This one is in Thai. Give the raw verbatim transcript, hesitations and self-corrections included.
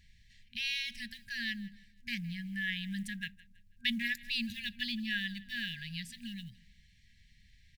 เอ๊ะเธอต้องการแต่งยังไงมันจะแบบเป็นแดรกควีนเขารับปริญญาหรือเปล่าอะไรเงี้ยซึ่งเราเราบอก